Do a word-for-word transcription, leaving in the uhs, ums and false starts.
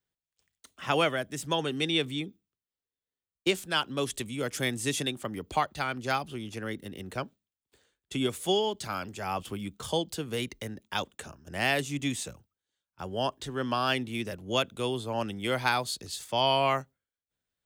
However, at this moment, many of you, if not most of you, are transitioning from your part-time jobs where you generate an income to your full-time jobs where you cultivate an outcome. And as you do so, I want to remind you that what goes on in your house is far